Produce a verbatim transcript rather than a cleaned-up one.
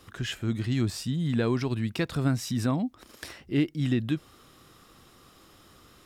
que cheveux gris aussi. Il a aujourd'hui quatre-vingt-six ans et il est de